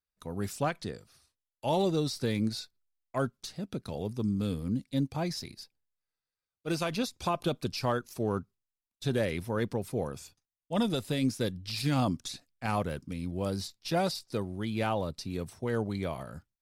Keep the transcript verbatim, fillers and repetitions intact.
or reflective. All of those things are typical of the moon in Pisces. But as I just popped up the chart for today, for April fourth, one of the things that jumped out at me was just the reality of where we are